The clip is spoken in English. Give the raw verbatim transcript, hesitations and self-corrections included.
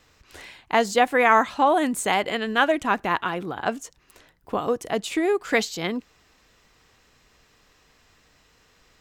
As Jeffrey R. Holland said in another talk that I loved, quote, a true Christian